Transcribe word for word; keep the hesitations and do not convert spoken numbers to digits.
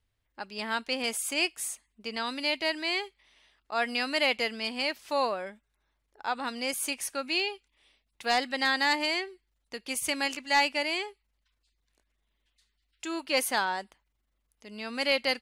अब यहाँ पे है सिक्स डिनोमिनेटर में और न्यूमरेटर में है फोर। अब हमने सिक्स को भी ट्वेल्व बनाना है, तो किससे मल्टीप्लाई करें? टू के साथ। तो न्यूमरेटर